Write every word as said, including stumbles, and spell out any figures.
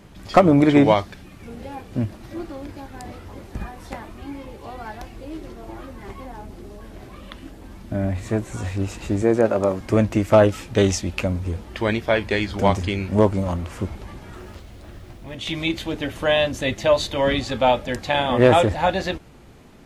Kami to, to work. Mm. Uh, he said he, he said that about twenty-five days we come here. twenty-five days walking walking on foot. When she meets with her friends, they tell stories about their town. Yes, how, yes. how does it